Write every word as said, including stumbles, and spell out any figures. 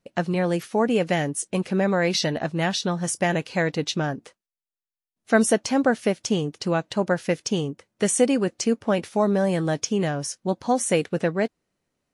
of nearly forty events in commemoration of National Hispanic Heritage Month. From September fifteenth to October fifteenth, the city with two point four million Latinos will pulsate with a rich